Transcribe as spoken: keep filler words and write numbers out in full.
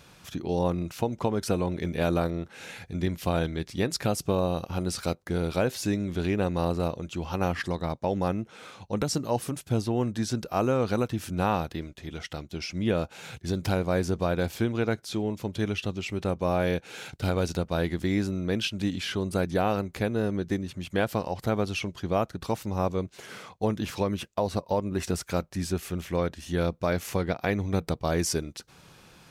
auf die Ohren vom Comic-Salon in Erlangen, in dem Fall mit Jens Kasper, Hannes Radke, Ralf Singh, Verena Maser und Johanna Schlogger-Baumann. Und das sind auch fünf Personen, die sind alle relativ nah dem Telestammtisch mir. Die sind teilweise bei der Filmredaktion vom Telestammtisch mit dabei, teilweise dabei gewesen, Menschen, die ich schon seit Jahren kenne, mit denen ich mich mehrfach auch teilweise schon privat getroffen habe. Und ich freue mich außerordentlich, dass gerade diese fünf Leute hier bei Folge hundert dabei sind.